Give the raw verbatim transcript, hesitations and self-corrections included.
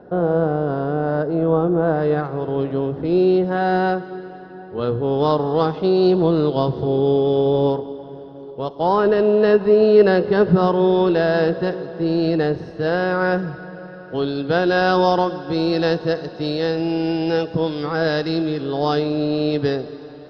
وما يعرج فيها وهو الرحيم الغفور. وقال الذين كفروا لا تأتينا الساعة قل بلى وربي لتأتينكم عالم الغيب